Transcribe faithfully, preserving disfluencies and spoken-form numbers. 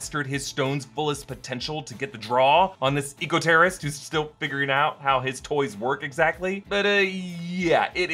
mastered his stone's fullest potential to get the draw on this eco-terrorist who's still figuring out how his toys work exactly. But uh, yeah, it